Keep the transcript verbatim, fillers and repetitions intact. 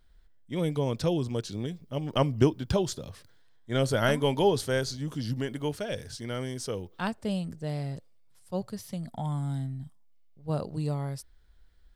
You ain't going to tow as much as me. I'm I'm built to tow stuff. You know what I'm saying? I ain't going to go as fast as you because you meant to go fast. You know what I mean? So I think that focusing on what we are